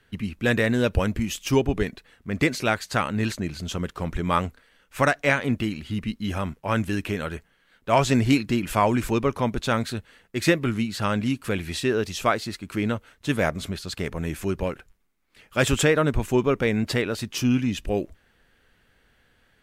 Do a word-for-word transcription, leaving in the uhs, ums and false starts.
Ibi blandt andet er Brøndbys turbobent, men den slags tager Niels Nielsen som et kompliment. For der er en del hippie i ham, og han vedkender det. Der er også en hel del faglig fodboldkompetence. Eksempelvis har han lige kvalificeret de schweiziske kvinder til verdensmesterskaberne i fodbold. Resultaterne på fodboldbanen taler sit tydelige sprog.